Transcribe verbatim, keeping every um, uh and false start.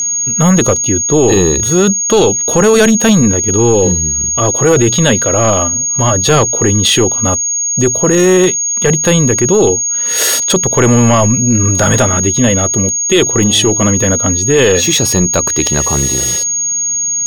なんでかっていうと、えー、ずっとこれをやりたいんだけど、うん、あこれはできないからまあじゃあこれにしようかな。でこれやりたいんだけどちょっとこれもまあ、うん、ダメだなできないなと思ってこれにしようかなみたいな感じで取捨選択的な感じなんです。